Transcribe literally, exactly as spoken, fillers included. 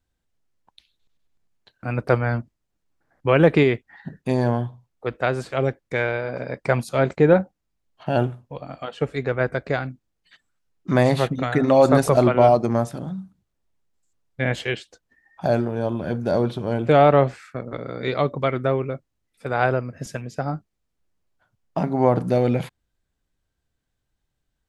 انا تمام. بقول لك ايه، ايه. كنت عايز اسالك آه، كام سؤال كده حلو. واشوف اجاباتك يعني. ماشي، اشوفك ممكن نقعد مثقف نسأل ولا لا. بعض مثلا. ماشي قشطة. حلو، يلا ابدأ أول سؤال. تعرف آه، ايه اكبر دولة في العالم من حيث المساحة؟ أكبر دولة في